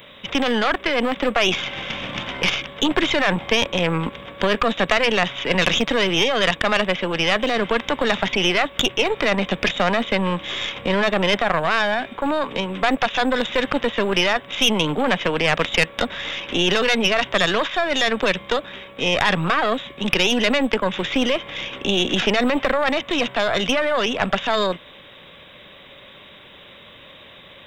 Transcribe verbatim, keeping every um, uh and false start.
Destino el norte de nuestro país. Es impresionante eh, poder constatar en, las, en el registro de video de las cámaras de seguridad del aeropuerto con la facilidad que entran estas personas en, en una camioneta robada, cómo eh, van pasando los cercos de seguridad, sin ninguna seguridad por cierto, y logran llegar hasta la losa del aeropuerto eh, armados increíblemente con fusiles y, y finalmente roban esto y hasta el día de hoy han pasado